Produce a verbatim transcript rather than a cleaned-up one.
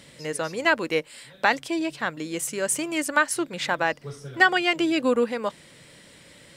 نظامی نبوده، بلکه یک حمله سیاسی نیز محسوب می شود. نماینده گروه